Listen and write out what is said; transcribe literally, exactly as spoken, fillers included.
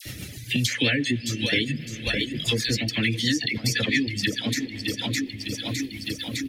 Une toile de bouteille représentant l'Église est conservée au musée Anjou.